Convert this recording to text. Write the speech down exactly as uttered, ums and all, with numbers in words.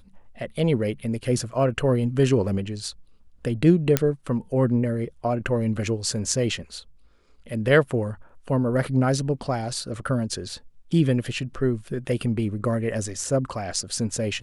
At any rate, in the case of auditory and visual images, they do differ from ordinary auditory and visual sensations, and therefore form a recognizable class of occurrences, even if it should prove that they can be regarded as a subclass of sensation.